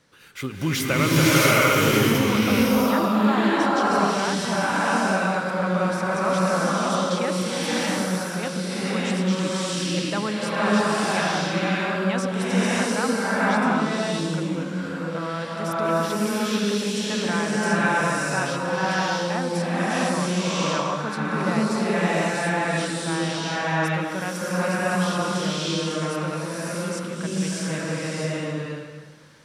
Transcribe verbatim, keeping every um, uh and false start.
Что, будешь стараться? Я напугала, если честно, брата. Как-то сказал, что если честно, по секрету не хочется жить. Это довольно страшно. У меня запустилась программа, как бы ты столько живешь, которые тебе нравятся, Саша, которые нравятся, но все. Я хоть он гулять, я читаю, столько разных разных